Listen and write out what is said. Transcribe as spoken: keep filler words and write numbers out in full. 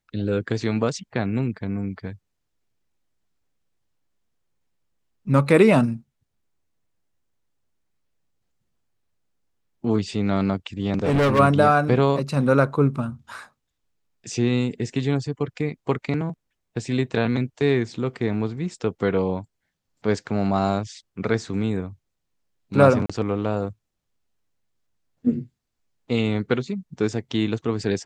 En la educación básica, nunca, nunca. No querían. Uy, sí, no, no querían Y darnos luego una guía. andaban Pero echando la culpa. sí, es que yo no sé por qué, por qué no. Así literalmente es lo que hemos visto, pero pues como más resumido, más en Claro. un solo lado. Mm. Eh, pero sí, entonces aquí los profesores